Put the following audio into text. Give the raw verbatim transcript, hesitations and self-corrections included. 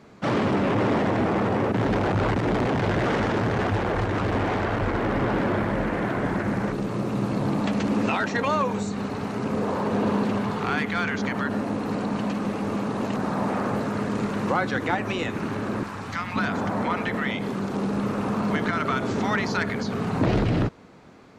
There she blows. I got her, Skipper. Roger, guide me in. Come left, one degree. We've got about forty seconds.